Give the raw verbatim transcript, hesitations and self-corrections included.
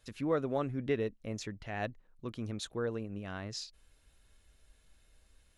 "If you are the one who did it," answered Tad, looking him squarely in the eyes.